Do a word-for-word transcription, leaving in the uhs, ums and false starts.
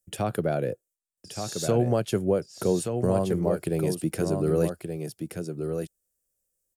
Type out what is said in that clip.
talk about it. Talk about so it. much of what goes so wrong in marketing is because of the marketing is because of the relationship.